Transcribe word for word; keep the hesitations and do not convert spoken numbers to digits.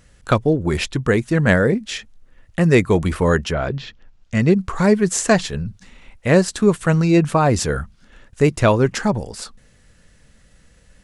couple wish to break their marriage, and they go before a judge, and in private session, as to a friendly adviser, they tell their troubles.